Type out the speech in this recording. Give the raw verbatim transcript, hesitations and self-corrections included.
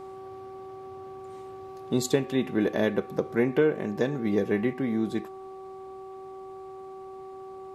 Instantly it will add up the printer, and then we are ready to use it.